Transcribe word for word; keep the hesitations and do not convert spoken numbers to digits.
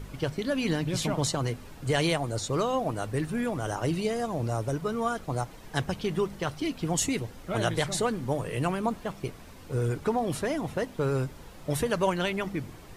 du quartier de la ville hein, qui sûr. sont concernés. Derrière, on a Solor, on a Bellevue, on a La Rivière, on a Val-Benoît, on a un paquet d'autres quartiers qui vont suivre. Ouais, on a Personne, bon, énormément de quartiers. Euh, comment on fait en fait euh, On fait d'abord une réunion publique.